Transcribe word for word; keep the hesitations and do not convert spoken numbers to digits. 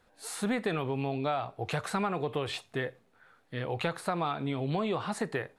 全ての部門がお客様のことを知って、お客様に思いを馳せて